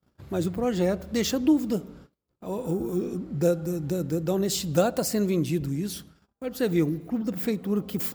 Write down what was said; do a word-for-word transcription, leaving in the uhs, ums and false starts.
Mas o projeto deixa dúvida. Da, da, da, da honestidade está sendo vendido isso. Pode você ver, um clube da prefeitura que